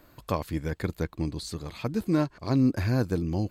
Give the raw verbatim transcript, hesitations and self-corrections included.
وقع في ذاكرتك منذ الصغر. حدثنا عن هذا الموقف